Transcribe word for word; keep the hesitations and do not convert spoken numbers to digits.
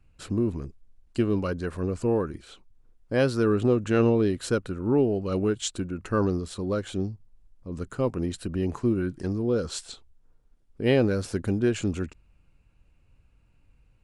movement given by different authorities. As there is no generally accepted rule by which to determine the selection of the companies to be included in the lists, and as the conditions are